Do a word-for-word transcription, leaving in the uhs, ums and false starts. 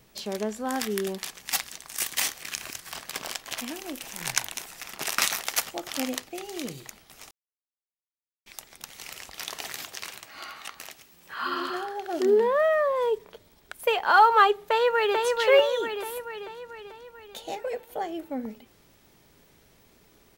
Sure does love you. Family card. What could it be? Look! Look! Say, oh, my favorite, it's favorite, treats! Favorite, favorite, favorite, favorite. Carrot flavored.